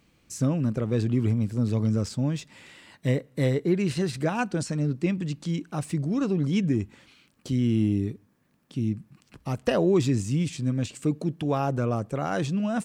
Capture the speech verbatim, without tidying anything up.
né, através do livro Reinventando as Organizações, é, é, eles resgatam essa linha do tempo de que a figura do líder que, que até hoje existe, né, mas que foi cultuada lá atrás, não é